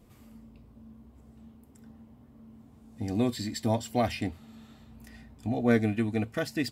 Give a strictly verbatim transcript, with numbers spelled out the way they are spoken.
and you'll notice it starts flashing. And what we're going to do, we're going to press this